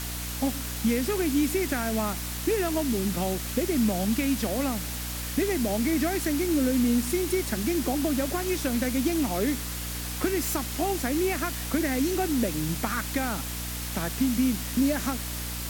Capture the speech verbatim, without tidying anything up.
哦，耶穌嘅意思就係話呢兩個門徒，你哋忘記咗啦，你哋忘記咗喺聖經裏面先知曾經講過有關於上帝嘅應許，佢哋suppose喺呢一刻佢哋係應該明白㗎，但係偏偏呢一刻